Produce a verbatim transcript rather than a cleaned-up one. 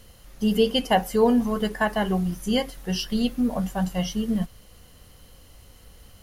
Die Vegetation wurde katalogisiert, beschrieben und von verschiedenen